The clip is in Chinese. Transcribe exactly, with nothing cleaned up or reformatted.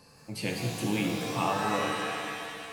目前是足以 cover